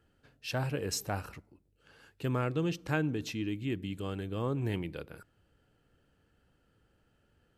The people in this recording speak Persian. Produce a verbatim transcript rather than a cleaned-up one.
شهر استخر بود که مردمش تن به چیرگی بیگانگان نمیدادن.